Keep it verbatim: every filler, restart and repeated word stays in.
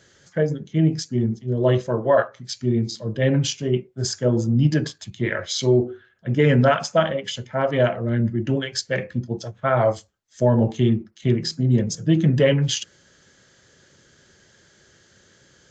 present caring experience, either life or work experience, or demonstrate the skills needed to care. So again, that's that extra caveat around we don't expect people to have formal care, care experience. If they can demonstrate